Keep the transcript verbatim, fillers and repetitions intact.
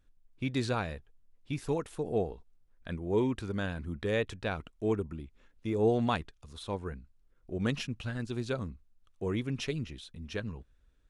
He desired, he thought for all, and woe to the man who dared to doubt audibly the all-might of the sovereign, or mention plans of his own, or even changes in general.